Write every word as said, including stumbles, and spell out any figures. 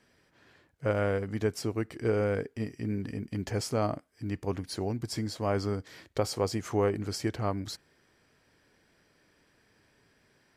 äh, wieder zurück äh, in, in, in Tesla, in die Produktion, beziehungsweise das, was sie vorher investiert haben,